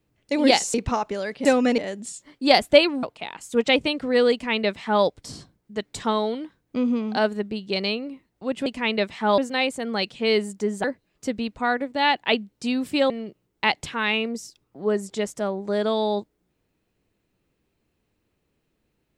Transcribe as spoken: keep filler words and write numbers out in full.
They were yes. so popular. So many kids. Yes, they wrote cast, which I think really kind of helped the tone mm-hmm. of the beginning, which really kind of helped. It was nice, and like his desire to be part of that. I do feel at times was just a little